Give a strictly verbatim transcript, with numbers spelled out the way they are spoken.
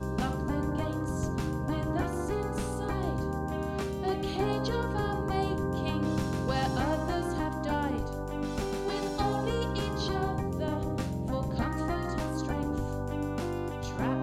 Lock the gates with us inside, a cage of our making where others have died, with only each other for comfort and strength. Trapped